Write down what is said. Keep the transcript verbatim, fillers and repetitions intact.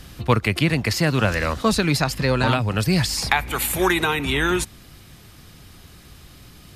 porque quieren que sea duradero. José Luis Astreola. Hola, buenos días.